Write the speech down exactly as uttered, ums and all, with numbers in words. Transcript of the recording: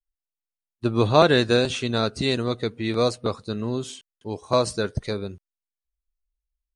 Di biharê de şînatiyên weke pîvaz bextinûs û xas derdikevin.